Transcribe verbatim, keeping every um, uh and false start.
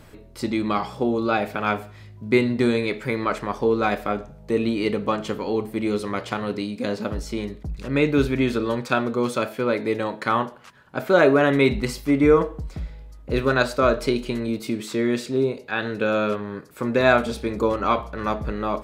to do my whole life, and I've been doing it pretty much my whole life. I've deleted a bunch of old videos on my channel that you guys haven't seen. I made those videos a long time ago, so I feel like they don't count. I feel like when I made this video is when I started taking YouTube seriously, and um, from there I've just been going up and up and up.